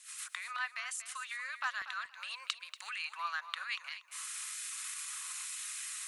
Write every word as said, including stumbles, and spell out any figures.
do my best for you, but I don't mean to be bullied while I'm doing it.